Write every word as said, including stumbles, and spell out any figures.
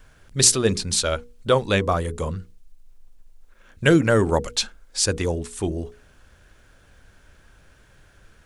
"Mister Linton, sir, don't lay by your gun." "No, no, Robert," said the old fool.